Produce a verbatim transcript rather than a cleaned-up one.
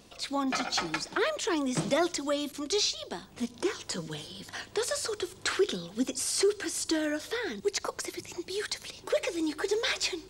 Which one to choose? I'm trying this Delta Wave from Toshiba. The Delta Wave does a sort of twiddle with its Super Stirrer fan, which cooks everything beautifully, quicker than you could imagine.